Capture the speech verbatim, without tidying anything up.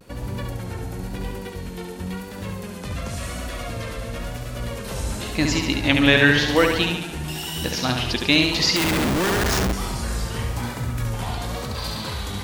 You can see the emulators working. Let's launch the game to see if it works.